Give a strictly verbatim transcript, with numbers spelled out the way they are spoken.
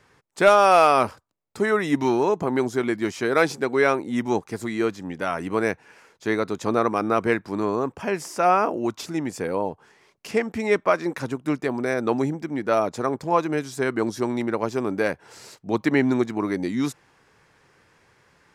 자, 토요일 이 부 박명수의 라디오쇼 열한 시 내 고향 이 부 계속 이어집니다. 이번에 저희가 또 전화로 만나 뵐 분은 팔사오칠 님이세요. 캠핑에 빠진 가족들 때문에 너무 힘듭니다. 저랑 통화 좀 해주세요. 명수 형님이라고 하셨는데 뭐 때문에 힘든 건지 모르겠네요. 유...